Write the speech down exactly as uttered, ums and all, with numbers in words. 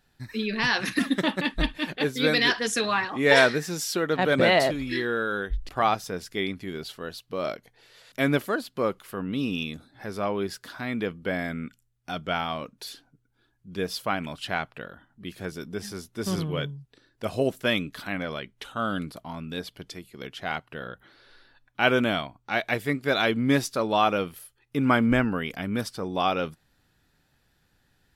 You have. It's You've been, been at this a while. Yeah, this has sort of a been bit. a two-year process getting through this first book. And the first book, for me, has always kind of been about this final chapter, because this is this mm. is what the whole thing kind of like turns on this particular chapter. I don't know. I, I think that I missed a lot of, in my memory, I missed a lot of